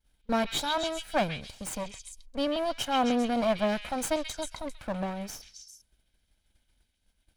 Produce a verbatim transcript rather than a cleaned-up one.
"My charming friend," he said, "be more charming than ever, consent to a compromise."